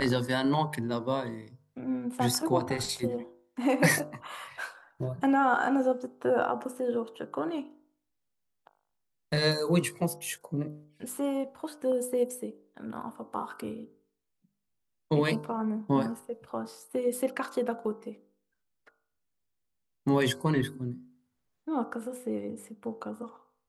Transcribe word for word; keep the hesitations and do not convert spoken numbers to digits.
Et j'avais un oncle là-bas et Hmm, c'est je un très beau squattais chez lui. quartier. Ouais. أنا أنا j'habite à Bosséjour, tu connais? Euh, oui, je pense que je connais. C'est proche de C F C, un Alpha Park et, et Oui, compagnie. ouais, Ouais, c'est proche. C'est c'est le quartier d'à côté. ouais, je connais, je connais. Non, Casa, c'est c'est beau, Casa.